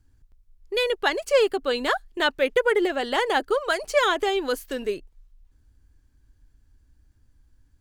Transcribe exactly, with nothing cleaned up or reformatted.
నేను పని చేయకపోయినా, నా పెట్టుబడుల వల్ల నాకు మంచి ఆదాయం వస్తుంది.